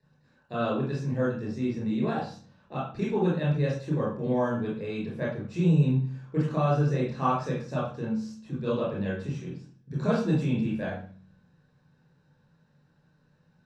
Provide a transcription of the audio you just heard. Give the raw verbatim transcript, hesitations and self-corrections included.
uh, with this inherited disease in the U S. Uh, people with M P S two are born with a defective gene, which causes a toxic substance to build up in their tissues. Because of the gene defect,